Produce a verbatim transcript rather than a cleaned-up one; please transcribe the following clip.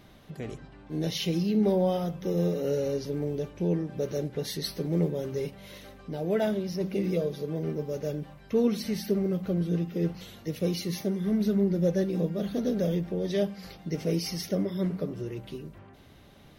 کړي. نشئی مواد زموږ د ټول بدن په سیستمونو باندې ناوړه اغیزه کوي او زموږ د بدن ټول سیستمونه کمزوري کوي. دفاعي سیستم هم زموږ د بدن یو برخه ده، دغه په وجه دفاعي سیستم هم کمزوري کوي.